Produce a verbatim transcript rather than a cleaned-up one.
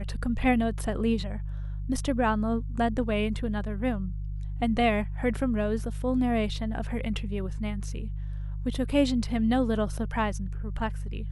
to compare notes at leisure, Mister Brownlow led the way into another room, and there heard from Rose the full narration of her interview with Nancy, which occasioned him no little surprise and perplexity.